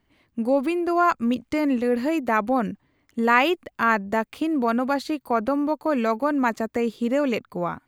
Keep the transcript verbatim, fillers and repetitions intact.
ᱜᱳᱵᱤᱱᱫᱚᱣᱟᱜ ᱢᱤᱫᱴᱟᱝ ᱞᱟᱹᱲᱦᱟᱹᱭ ᱫᱟᱵᱚᱱ ᱞᱟᱭᱤᱛ ᱟᱨ ᱫᱟᱹᱠᱷᱤᱱ ᱵᱚᱱᱚᱵᱟᱥᱤ ᱠᱚᱫᱚᱢᱵᱚ ᱠᱚ ᱞᱚᱜᱚᱱ ᱢᱟᱪᱷᱟᱛᱮᱭ ᱦᱤᱨᱟᱹᱣ ᱞᱮᱫ ᱠᱚᱣᱟ ᱾